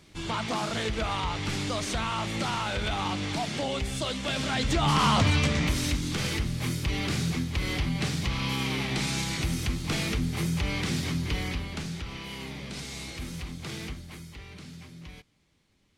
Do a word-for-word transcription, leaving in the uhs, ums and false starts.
Оторвет, душа оставит, а путь судьбы пройдет.